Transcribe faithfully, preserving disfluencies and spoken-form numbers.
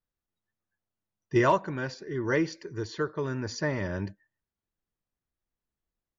The alchemists erased the circle in the sand